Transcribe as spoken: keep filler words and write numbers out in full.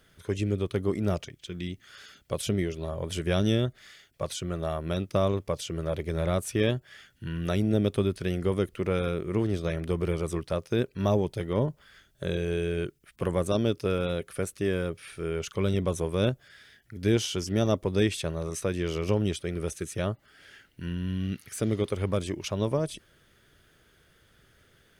Podchodzimy do tego inaczej, czyli patrzymy już na odżywianie, patrzymy na mental, patrzymy na regenerację, na inne metody treningowe, które również dają dobre rezultaty. Mało tego, wprowadzamy te kwestie w szkolenie bazowe, gdyż zmiana podejścia na zasadzie, że żołnierz to inwestycja, chcemy go trochę bardziej uszanować.